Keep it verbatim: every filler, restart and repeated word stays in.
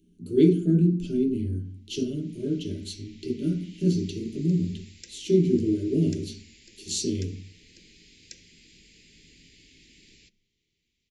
Great-hearted pioneer John R. Jackson did not hesitate a moment, stranger though I was, to say,